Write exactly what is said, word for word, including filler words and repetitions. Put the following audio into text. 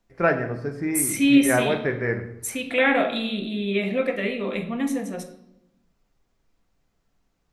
extraña, no sé si, Sí, si me hago sí, entender. sí, claro, y, y es lo que te digo, es una sensación